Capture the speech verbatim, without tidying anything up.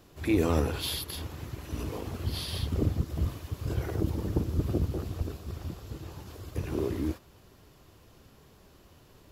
Be honest in the moments that are important. And who are you?